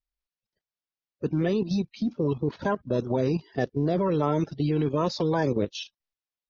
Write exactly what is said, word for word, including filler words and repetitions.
But maybe people who felt that way had never learned the universal language.